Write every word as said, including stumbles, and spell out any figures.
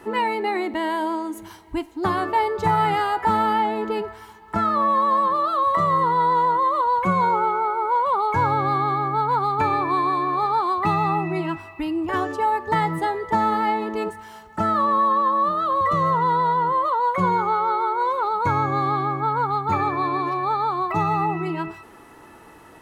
Merry, merry bells, with love and joy abiding. Gloria, ring out your gladsome tidings.